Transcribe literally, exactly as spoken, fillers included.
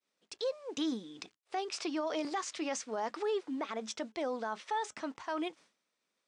Indeed. Thanks to your illustrious work, we've managed to build our first component